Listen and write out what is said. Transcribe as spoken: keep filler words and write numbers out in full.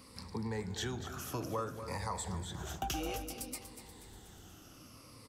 We make juke, footwork, and house music. Yeah.